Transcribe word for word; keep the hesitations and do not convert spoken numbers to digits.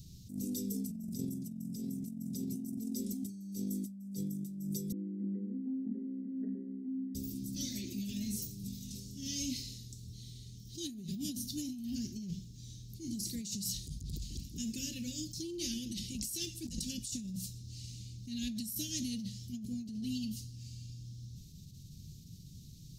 I've got it all cleaned out except for the top shelf, and I've decided I'm going to leave